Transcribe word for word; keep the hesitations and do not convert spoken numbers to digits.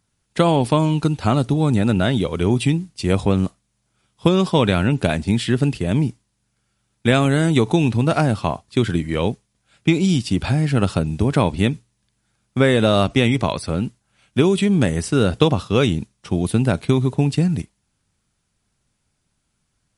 赵芳跟谈了多年的男友刘军结婚了，婚后两人感情十分甜蜜，两人有共同的爱好就是旅游，并一起拍摄了很多照片。为了便于保存，刘军每次都把合影储存在 Q Q 空间里。